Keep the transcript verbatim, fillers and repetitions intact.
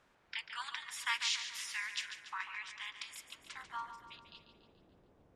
The golden section search requires that this interval be